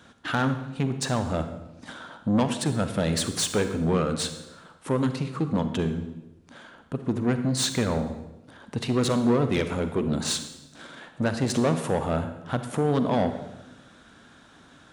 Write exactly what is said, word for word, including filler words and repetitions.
How he would tell her, not to her face with spoken words, for that he could not do, but with written skill, that he was unworthy of her goodness, that his love for her had fallen off,